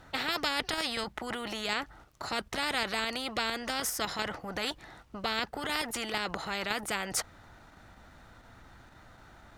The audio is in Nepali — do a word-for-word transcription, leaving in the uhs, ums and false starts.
यहाँबाट यो पुरुलिया, खत्रा र रानीबान्ध सहर हुँदै बाँकुरा जिल्ला भएर जान्छ।